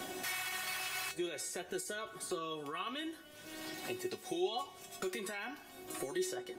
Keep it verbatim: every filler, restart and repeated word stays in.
Do let's set this up. So ramen into the pool. Cooking time, forty seconds.